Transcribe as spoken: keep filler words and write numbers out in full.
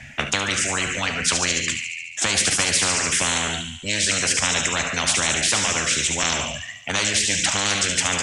thirty, forty appointments a week, face-to-face over the phone, using this kind of direct mail strategy, some others as well. And they just do tons and tons